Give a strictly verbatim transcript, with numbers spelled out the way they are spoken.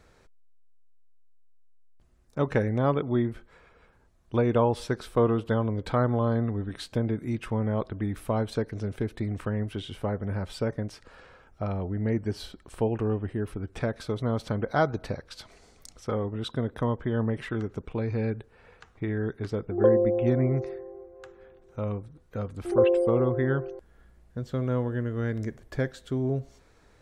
Okay, now that we've laid all six photos down on the timeline, we've extended each one out to be five seconds and fifteen frames, which is five and a half seconds. Uh, we made this folder over here for the text, so now it's time to add the text. So we're just going to come up here and make sure that the playhead here is at the very beginning of, of the first photo here. And so now we're going to go ahead and get the text tool.